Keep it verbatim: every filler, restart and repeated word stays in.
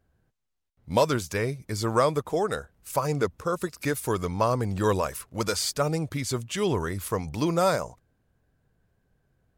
Mother's Day is around the corner. Find the perfect gift for the mom in your life with a stunning piece of jewelry from Blue Nile.